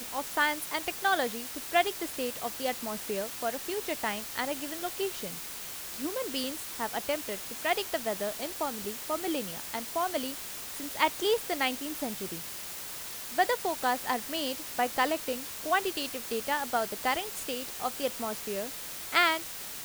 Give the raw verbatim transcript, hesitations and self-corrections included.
of science and technology to predict the state of the atmosphere for a future time and a given location. Human beings have attempted to predict the weather informally for millennia and formally since at least the nineteenth century. Weather forecasts are made by collecting quantitative data about the current state of the atmosphere and